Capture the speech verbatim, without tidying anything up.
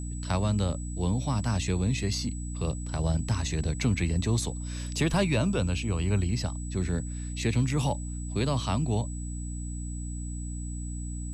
台湾的文化大学文学系和台湾大学的政治研究所。其实他原本呢是有一个理想，就是学成之后回到韩国